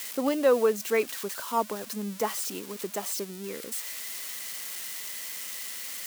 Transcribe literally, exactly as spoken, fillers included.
The window was draped with cobwebs and dusty with the dust of years.